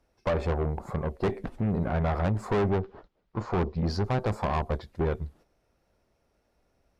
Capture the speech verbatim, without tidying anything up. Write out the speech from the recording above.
Speicherung von Objekten in einer Reihenfolge, bevor diese weiterverarbeitet werden.